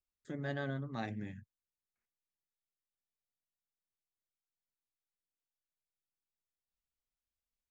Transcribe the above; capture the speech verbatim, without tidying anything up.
Foi melhorando mais mesmo.